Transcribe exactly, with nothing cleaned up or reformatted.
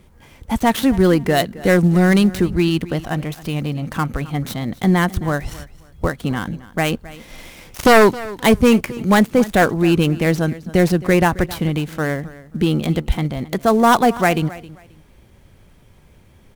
That's actually really good. They're learning to read with understanding and comprehension, and that's worth working on, right? So I think once they start reading, there's a there's a great opportunity for being independent. It's a lot like writing